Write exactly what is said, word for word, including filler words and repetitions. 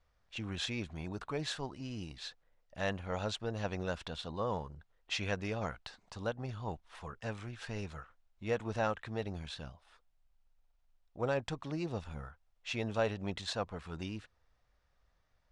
She received me with graceful ease, and her husband having left us alone, she had the art to let me hope for every favor, yet without committing herself. When I took leave of her, she invited me to supper for the evening.